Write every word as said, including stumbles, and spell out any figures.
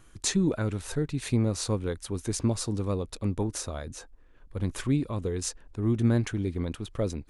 two out of thirty female subjects was this muscle developed on both sides, but in three others the rudimentary ligament was present.